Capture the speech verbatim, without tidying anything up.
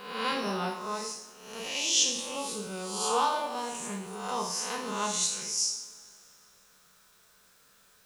and the likewise of ancient philosopher was rather a bad friend of gods and magistrates.